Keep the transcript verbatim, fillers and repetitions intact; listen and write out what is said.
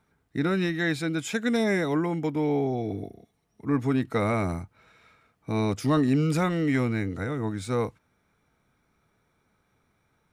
이런 얘기가 있었는데 최근에 언론 보도를 보니까 어, 중앙임상위원회인가요? 여기서